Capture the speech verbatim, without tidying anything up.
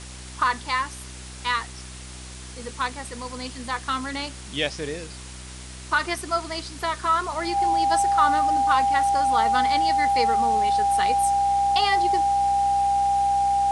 podcasts at, is it podcast at mobile nations dot com, Renee? Yes, it is. podcast at mobile nations dot com, or you can leave us a comment when the podcast goes live on any of your favorite Mobile Nation sites. And you can